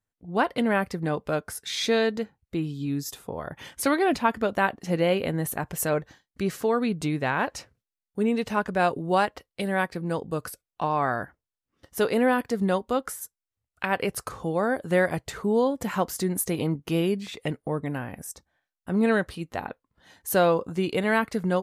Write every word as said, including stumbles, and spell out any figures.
what interactive notebooks should be used for. So we're going to talk about that today in this episode. Before we do that, we need to talk about what interactive notebooks are. So interactive notebooks, at its core, they're a tool to help students stay engaged and organized. I'm going to repeat that. So the interactive notebook